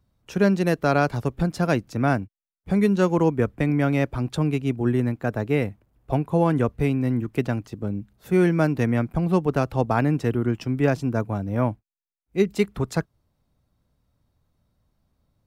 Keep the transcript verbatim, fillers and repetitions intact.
출연진에 따라 다소 편차가 있지만 평균적으로 몇백 명의 방청객이 몰리는 까닭에 벙커원 옆에 있는 육개장집은 수요일만 되면 평소보다 더 많은 재료를 준비하신다고 하네요. 일찍 도착